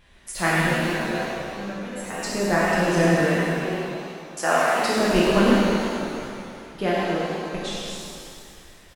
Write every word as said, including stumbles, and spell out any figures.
It's time to had to go back to his own room. So I took a big one, get a little pictures.